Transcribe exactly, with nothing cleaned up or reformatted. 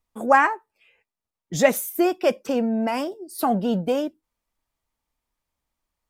Roi, je sais que tes mains sont guidées